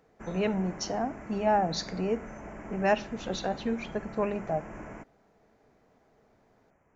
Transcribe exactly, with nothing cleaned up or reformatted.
Orient Mitjà i ha escrit diversos assajos d'actualitat.